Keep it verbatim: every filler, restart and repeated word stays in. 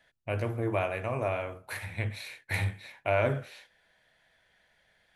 À, trong khi bà lại nói là ờ